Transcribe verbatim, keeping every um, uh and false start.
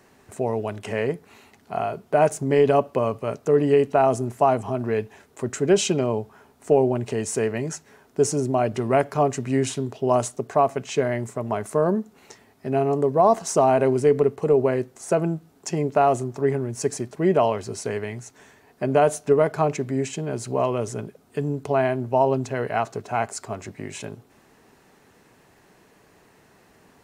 four oh one K. Uh, that's made up of uh, thirty-eight thousand five hundred dollars for traditional four oh one K savings. This is my direct contribution plus the profit sharing from my firm. And then on the Roth side, I was able to put away seventeen thousand three hundred sixty-three dollars of savings. And that's direct contribution as well as an in-plan voluntary after-tax contribution.